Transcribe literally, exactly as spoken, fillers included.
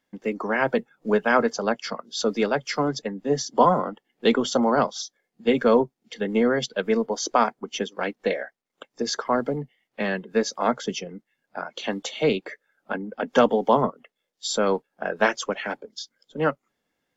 they grab it without its electrons. So the electrons in this bond, they go somewhere else. They go to the nearest available spot, which is right there. This carbon and this oxygen uh, can take a, a double bond. So uh, that's what happens. So now,